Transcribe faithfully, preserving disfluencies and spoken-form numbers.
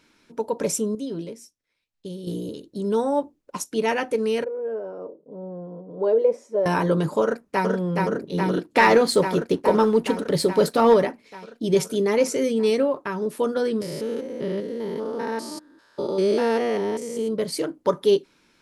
un poco prescindibles eh, y no aspirar a tener uh, muebles uh, a lo mejor tan, tan, tan eh, caros o que te coman mucho tu presupuesto ahora y destinar ese dinero a un fondo de inversión, porque